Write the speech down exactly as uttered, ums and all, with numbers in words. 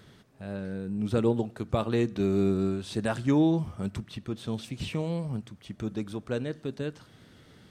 Euh, nous allons donc parler de scénario, un tout petit peu de science-fiction, un tout petit peu d'exoplanète peut-être.